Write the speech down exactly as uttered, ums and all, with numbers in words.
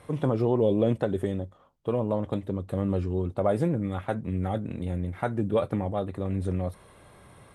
كنت مشغول والله، انت اللي فينك. قلت له والله انا كنت م- كمان مشغول. طب عايزين نحد... نعد... يعني نحدد وقت مع بعض كده وننزل نقعد.